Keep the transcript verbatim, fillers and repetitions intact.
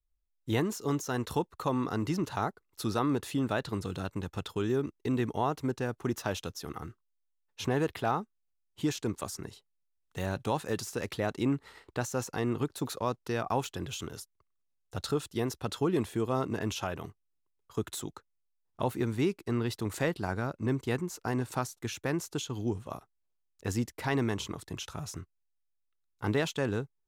Jens und sein Trupp kommen an diesem Tag, zusammen mit vielen weiteren Soldaten der Patrouille, in dem Ort mit der Polizeistation an. Schnell wird klar, hier stimmt was nicht. Der Dorfälteste erklärt ihnen, dass das ein Rückzugsort der Aufständischen ist. Da trifft Jens Patrouillenführer eine Entscheidung. Rückzug. Auf ihrem Weg in Richtung Feldlager nimmt Jens eine fast gespenstische Ruhe wahr. Er sieht keine Menschen auf den Straßen. An der Stelle